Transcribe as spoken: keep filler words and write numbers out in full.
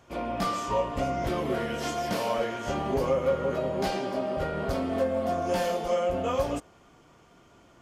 From the glorious joys of world, there were no